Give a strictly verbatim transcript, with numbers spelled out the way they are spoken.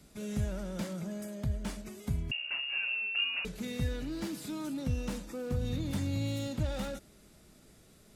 सुने कोई